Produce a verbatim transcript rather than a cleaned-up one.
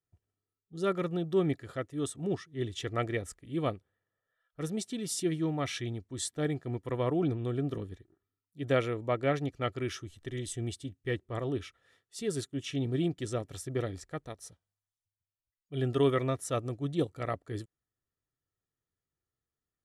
В загородный домик их отвез муж Эли Черногрядской, Иван. Разместились все в его машине, пусть стареньком и праворульном, но лендровере. И даже в багажник на крышу ухитрились уместить пять пар лыж. Все, за исключением Римки, завтра собирались кататься. Лендровер надсадно гудел, карабкаясь